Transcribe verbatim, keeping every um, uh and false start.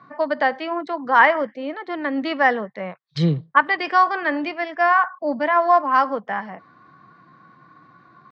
आपको बताती हूँ जो गाय होती है ना, जो नंदी बैल होते हैं, जी। आपने देखा होगा नंदी बैल का उभरा हुआ भाग होता है।